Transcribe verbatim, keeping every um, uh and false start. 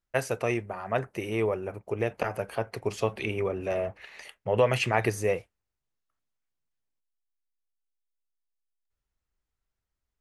هندسة، طيب عملت ايه؟ ولا في الكلية بتاعتك خدت كورسات ايه؟ ولا الموضوع ماشي معاك ازاي؟